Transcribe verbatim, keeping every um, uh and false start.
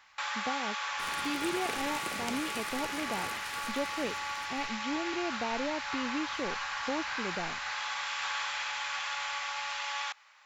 Das TV ᱨᱮ ᱟᱭᱟᱜ ᱠᱟᱹᱢᱤ ᱮᱛᱚᱦᱚᱵ ᱞᱮᱫᱟᱭ ᱡᱚᱠᱷᱮᱡ ᱟᱡ ᱡᱩᱢ ᱨᱮ ᱵᱟᱨᱭᱟ ᱴᱤᱵᱷᱤ ᱥᱳ ᱦᱳᱥᱴ ᱞᱮᱫᱟᱭ ᱾